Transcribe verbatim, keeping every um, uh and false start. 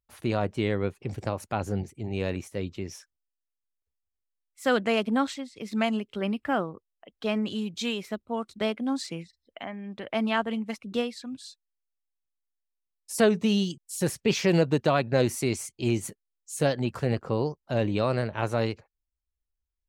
the idea of infantile spasms in the early stages? So diagnosis is mainly clinical. Can E E G support diagnosis and any other investigations? So the suspicion of the diagnosis is certainly clinical early on. And as I